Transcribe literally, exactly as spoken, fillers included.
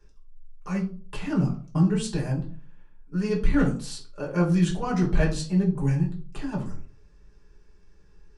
I cannot understand the appearance of these quadrupeds in a granite cavern.